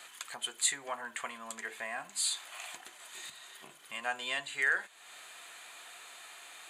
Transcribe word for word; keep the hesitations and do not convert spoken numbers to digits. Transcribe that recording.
Comes with two one hundred twenty millimeter fans. And on the end here,